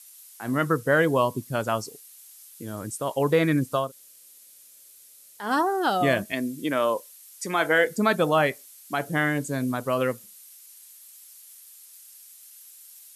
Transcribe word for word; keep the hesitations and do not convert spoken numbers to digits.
I remember very well because I was, you know, installed, ordained and installed. Oh. Yeah, and you know, to my very to my delight, my parents and my brother